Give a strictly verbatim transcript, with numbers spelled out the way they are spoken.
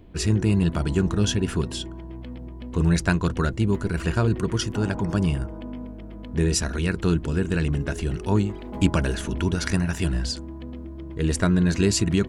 presente en el pabellón Grocery Foods, con un stand corporativo que reflejaba el propósito de la compañía, de desarrollar todo el poder de la alimentación hoy y para las futuras generaciones. El stand de Nestlé sirvió